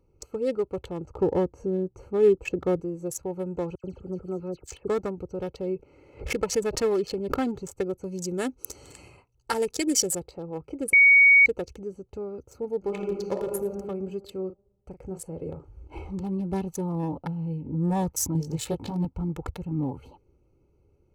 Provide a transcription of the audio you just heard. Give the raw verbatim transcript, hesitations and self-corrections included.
Twojego początku, od Twojej przygody ze Słowem Bożym. Trudno to nazwać przygodą, bo to raczej chyba się zaczęło i się nie kończy z tego, co widzimy. Ale kiedy się zaczęło? Kiedy zaczęłaś czytać? Kiedy zaczęło Słowo Boże być obecne w Twoim życiu tak na serio? Dla mnie bardzo e, mocno jest doświadczony Pan Bóg, który mówi.